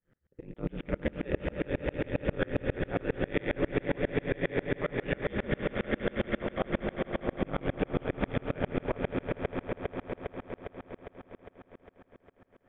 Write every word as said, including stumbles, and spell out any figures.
Entonces creo que no se debe de dejar de seguir porque